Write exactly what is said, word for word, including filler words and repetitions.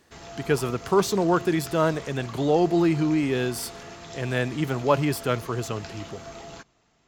because of the personal work that he's done, and then globally who he is, and then even what he has done for his own people.